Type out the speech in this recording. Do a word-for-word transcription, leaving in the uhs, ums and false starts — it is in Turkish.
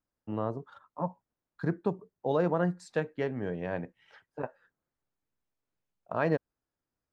lazım. Ama kripto olayı bana hiç sıcak gelmiyor yani. Mesela, aynen,